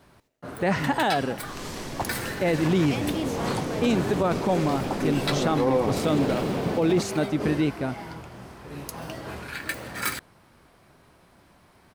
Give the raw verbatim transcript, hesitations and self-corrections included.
Det här är det liv. Inte bara komma till en församling på söndag och lyssna till predika.